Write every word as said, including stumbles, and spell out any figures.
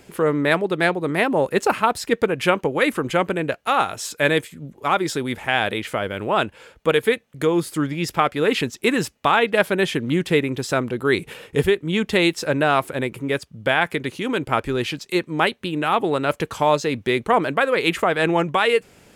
from mammal to mammal to mammal, it's a hop, skip, and a jump away from jumping into us. And if obviously we've had H five N one, but if it goes through these populations, it is by definition mutating to some degree. If it mutates enough and it can get back into human populations, it might be novel enough to cause a big problem. And by the way, H five N one by it